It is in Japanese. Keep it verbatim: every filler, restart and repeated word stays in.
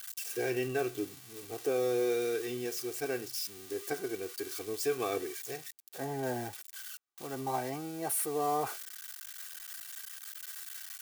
来年になるとまた円安がさらに進んで高くなってる可能性もあるよね。ええー、これまあ円安は